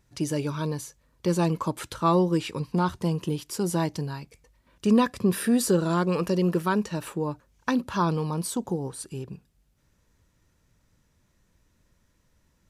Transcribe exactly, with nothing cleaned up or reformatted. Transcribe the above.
dieser Johannes, der seinen Kopf traurig und nachdenklich zur Seite neigt. Die nackten Füße ragen unter dem Gewand hervor, ein paar Nummern zu groß eben.